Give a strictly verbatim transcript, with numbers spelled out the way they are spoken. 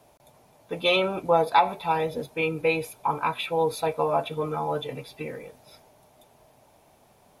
The game was advertised as being based on actual psychological knowledge and experience.